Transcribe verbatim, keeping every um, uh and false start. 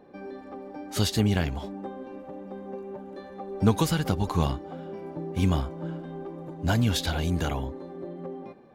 そして未来も。残された僕は今何をしたらいいんだろう。